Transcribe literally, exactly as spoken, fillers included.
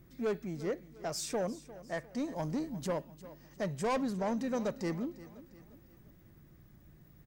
P Y P Z as shown acting on the job, and job is mounted on the table